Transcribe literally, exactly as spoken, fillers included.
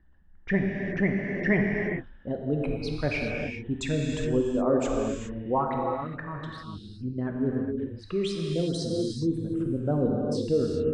Trim, trim, trim. At Lincoln's pressure, he turned toward the archway, walking unconsciously in that rhythm, scarcely noticing his movement from the melody it stirred.